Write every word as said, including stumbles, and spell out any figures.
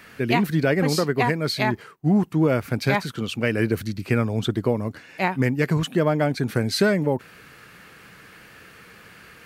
Det er alene, ja, fordi der ikke er nogen, der vil gå ja, hen og sige, ja. uh, du er fantastisk, ja. Som regel er det der, fordi de kender nogen, så det går nok. Ja. Men jeg kan huske, at jeg var engang til en fernisering, hvor